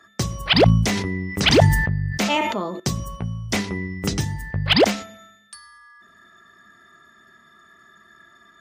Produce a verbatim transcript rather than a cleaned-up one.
Apple.